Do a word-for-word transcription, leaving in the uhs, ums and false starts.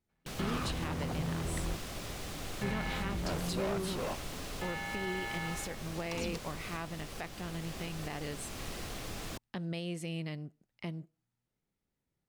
We each have it in us. We don't have to do or be any certain way or have an effect on anything that is amazing and and